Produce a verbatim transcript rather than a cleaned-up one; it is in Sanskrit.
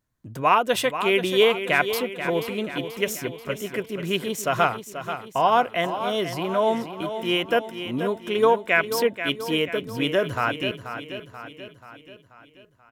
द्वादश केडिए क्याप्सिड् प्रोटीन् इत्यस्य प्रतिकृतिभिः सह आर् एन् ए जीनोम् इत्येतत् न्यूक्लियोक्याप्सिड् इत्येतत् विदधाति।